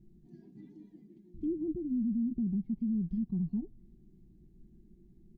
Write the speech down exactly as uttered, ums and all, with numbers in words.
তিন ঘন্টার অভিযানে তার বাসা থেকে উদ্ধার করা হয়